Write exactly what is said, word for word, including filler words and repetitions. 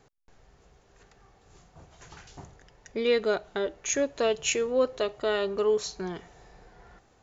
lego а че ты от чего такая грустная